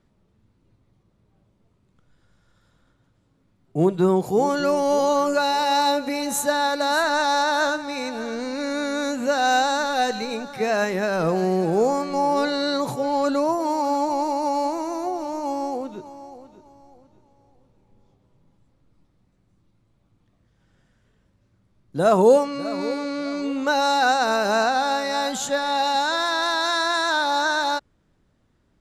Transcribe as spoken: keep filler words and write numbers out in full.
ادخلوها بسلام ذلك يوم الخلود لهم ما يشاء